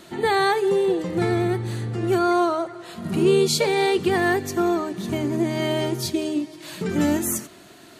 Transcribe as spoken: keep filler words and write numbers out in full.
نایمه یا پیش گتو که چی رس